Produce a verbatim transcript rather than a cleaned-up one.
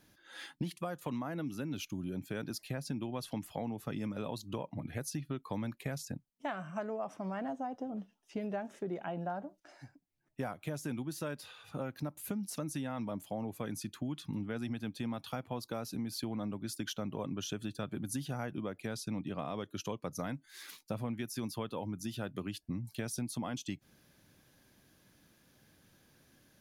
Nicht weit von meinem Sendestudio entfernt ist Kerstin Dobers vom Fraunhofer I M L aus Dortmund. Herzlich willkommen, Kerstin. Ja, hallo auch von meiner Seite und vielen Dank für die Einladung. Ja, Kerstin, du bist seit äh, knapp fünfundzwanzig Jahren beim Fraunhofer Institut und wer sich mit dem Thema Treibhausgasemissionen an Logistikstandorten beschäftigt hat, wird mit Sicherheit über Kerstin und ihre Arbeit gestolpert sein. Davon wird sie uns heute auch mit Sicherheit berichten. Kerstin, zum Einstieg.